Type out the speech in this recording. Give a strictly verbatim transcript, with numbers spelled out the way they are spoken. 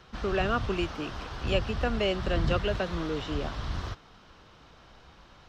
Problema polític, i aquí també entra en joc la tecnologia.